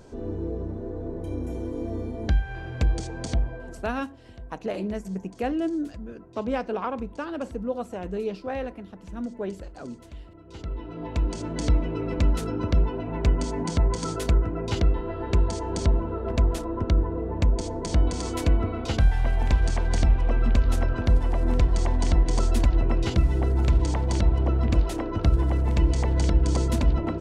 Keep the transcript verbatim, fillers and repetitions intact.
هتلاقي الناس بتتكلم طبيعة العربي بتاعنا بس بلغة صعيدية شوية، لكن هتفهمه كويس قوي.